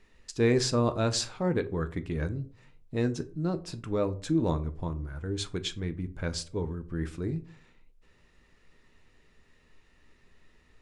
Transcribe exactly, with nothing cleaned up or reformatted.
Today saw us hard at work again, and not to dwell too long upon matters which may be passed over briefly,